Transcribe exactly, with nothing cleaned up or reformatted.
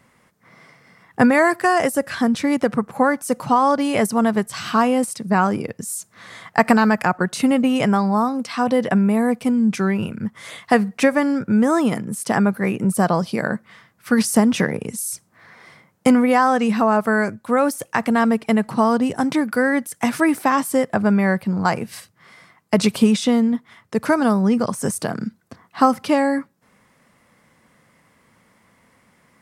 America is a country that purports equality as one of its highest values. Economic opportunity and the long-touted American dream have driven millions to emigrate and settle here for centuries. In reality, however, gross economic inequality undergirds every facet of American life: education, the criminal legal system, healthcare.